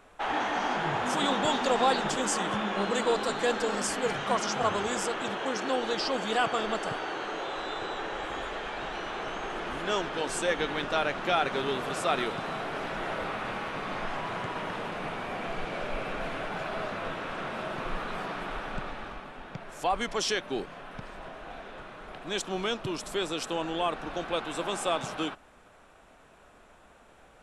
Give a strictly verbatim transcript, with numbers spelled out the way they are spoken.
Foi um bom trabalho defensivo. Obrigou o atacante a receber de costas para a baliza e depois não o deixou virar para rematar. Não consegue aguentar a carga do adversário. Fábio Pacheco. Neste momento, os defesas estão a anular por completo os avançados de...